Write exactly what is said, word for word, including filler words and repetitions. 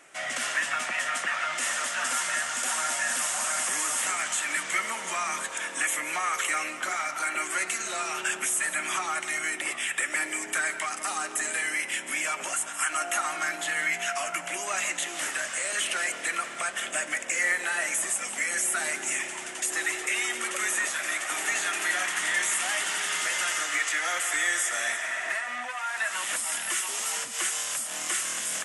Feels like